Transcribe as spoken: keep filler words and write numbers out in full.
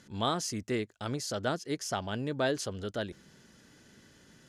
माँ सीतेक आमी सदांच एक सामान्य बायल समजतालीं.